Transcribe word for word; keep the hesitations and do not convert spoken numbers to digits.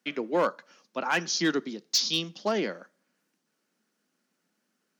to work, but I'm here to be a team player.